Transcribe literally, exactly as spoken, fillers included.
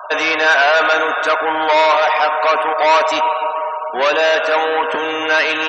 الذين آمنوا اتقوا الله حق تقاته ولا تموتن إلا